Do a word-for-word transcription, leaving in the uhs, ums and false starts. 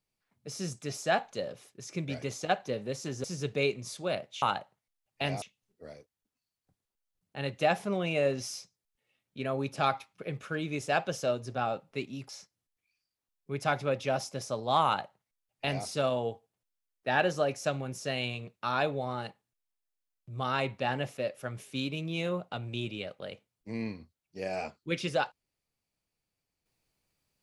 This is deceptive. This can be right. deceptive. This is this is a bait and switch. And yeah, right. And it definitely is, you know, we talked in previous episodes about the we talked about justice a lot. And yeah. so that is like someone saying, I want my benefit from feeding you immediately. Mm, yeah. Which is a